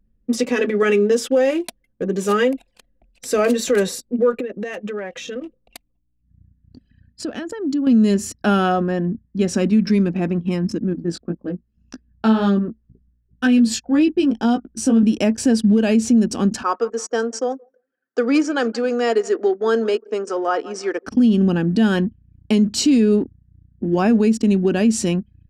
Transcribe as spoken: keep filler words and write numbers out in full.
seems to kind of be running this way for the design. So I'm just sort of working at that direction. So as I'm doing this, um, and yes, I do dream of having hands that move this quickly, um, I am scraping up some of the excess wood icing that's on top of the stencil. The reason I'm doing that is it will, one, make things a lot easier to clean when I'm done, and two, why waste any wood icing?